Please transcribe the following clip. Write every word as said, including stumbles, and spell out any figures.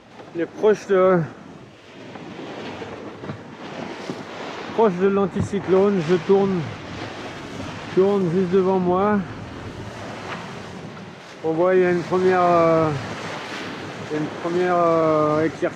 Il est proche de proche de l'anticyclone. Je tourne, je tourne juste devant moi. On voit il y a une première, euh, une première euh, éclaircie.